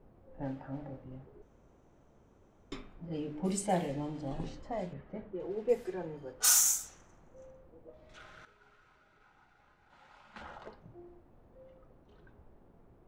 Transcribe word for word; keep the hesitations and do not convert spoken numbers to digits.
그런 방법이에요. 이제 이 보리쌀을 먼저 씻어야겠대. 예, 오백 그램이거든.